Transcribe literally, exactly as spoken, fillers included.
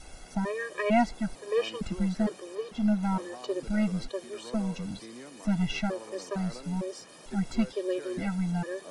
Sire, I ask your permission to present the Legion of Honor to the bravest of your soldiers, said a sharp, precise voice, articulating every letter.